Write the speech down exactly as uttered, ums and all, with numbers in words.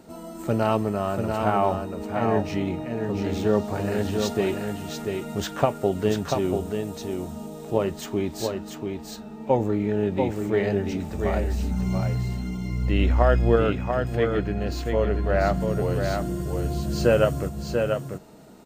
phenomenon, phenomenon of how, of how energy, energy from the zero-point energy, zero state, energy state was coupled was into, coupled into Floyd Sweet's, Floyd Sweet's over Unity over free energy, energy device. device. The hardware, the hardware configured in this photograph, photograph was, was set up, set up.